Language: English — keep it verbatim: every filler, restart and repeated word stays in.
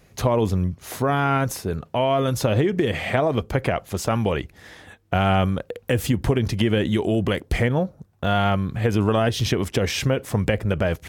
titles in France and Ireland, so he would be a hell of a pickup for somebody. Um, if you're putting together your All Black panel, um, has a relationship with Joe Schmidt from back in the day of